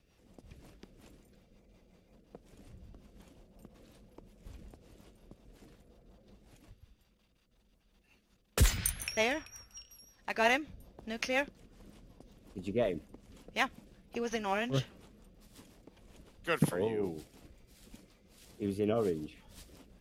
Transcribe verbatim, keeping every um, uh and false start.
There. I got him. Nuclear. Did you get him? Yeah. He was in orange. What? Good for oh. you. He was in orange?